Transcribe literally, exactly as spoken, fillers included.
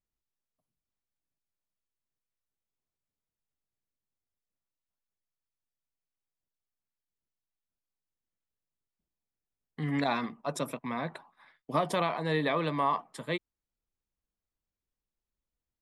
نعم، أتفق معك. وهل ترى أن للعولمة تغير